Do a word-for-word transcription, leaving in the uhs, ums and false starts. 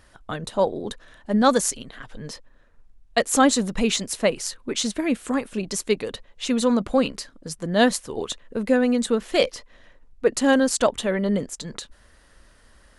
I'm told, another scene happened. At sight of the patient's face, which is very frightfully disfigured, she was on the point, as the nurse thought, of going into a fit, but Turner stopped her in an instant.